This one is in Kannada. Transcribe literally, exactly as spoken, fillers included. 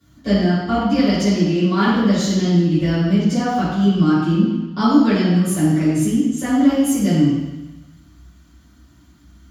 ತನ್ನ ಪದ್ಯ ರಚನೆಗೆ ಮಾರ್ಗದರ್ಶನ ನೀಡಿದ ಮಿರ್ಜಾ ಫಕೀರ್ ಮಾಕಿನ್ ಅವುಗಳನ್ನು ಸಂಕಲಿಸಿ, ಸಂಗ್ರಹಿಸಿದನು.